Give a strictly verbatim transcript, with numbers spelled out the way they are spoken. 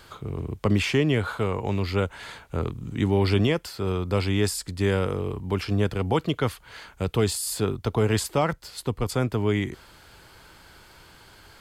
помещениях он уже, его уже нет, даже есть, где больше нет работников. То есть такой рестарт стопроцентовый.